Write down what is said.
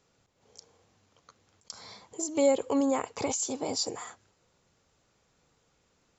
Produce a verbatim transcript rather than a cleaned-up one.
сбер у меня красивая жена